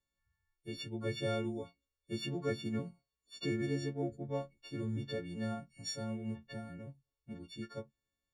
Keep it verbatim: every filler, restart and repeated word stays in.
ekibuga kya Arua. Ekibuga kino kiteeberezebwa okuba kilomita bina musanvu mu ttaano mu bukiika